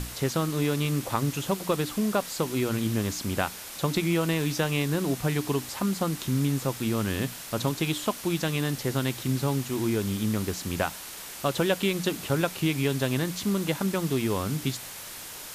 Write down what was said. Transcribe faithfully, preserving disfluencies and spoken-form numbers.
재선 의원인 광주 서구갑의 송갑석 의원을 임명했습니다. 정책위원회 의장에는 오팔육 그룹 삼선 김민석 의원을, 정책위 수석부의장에는 재선의 김성주 의원이 임명됐습니다. 전략기획, 전략기획위원장에는 친문계 한병도 의원,